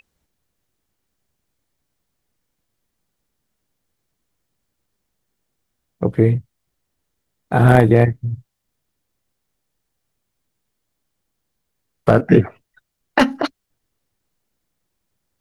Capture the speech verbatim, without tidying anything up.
Ok. Ah, ya. Pate.